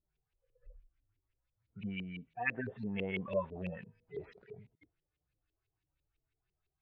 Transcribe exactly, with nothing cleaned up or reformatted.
the address and name of Lynn, basically.